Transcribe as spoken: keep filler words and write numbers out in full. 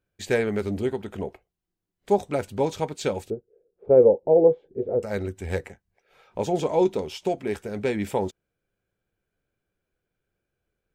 systemen met een druk op de knop. Toch blijft de boodschap hetzelfde. Vrijwel alles is uiteindelijk te hacken. Als onze auto's, stoplichten en babyphones